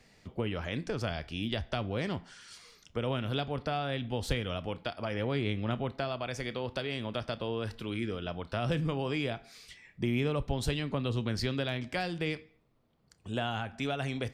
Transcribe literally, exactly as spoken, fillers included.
cuello a gente. O sea, aquí ya está bueno. Pero bueno, esa es la portada del Vocero. La portada, by the way, en una portada parece que todo está bien, en otra está todo destruido. En la portada del Nuevo Día, dividido los ponceños en cuanto a su pensión del alcalde. La activa las investigaciones.